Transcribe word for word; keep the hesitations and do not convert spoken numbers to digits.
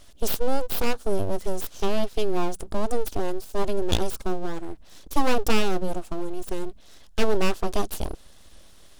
He smoothed softly with his hairy fingers the golden strands floating in the ice-cold water. "Till I die, O beautiful one," he said, "I will not forget you."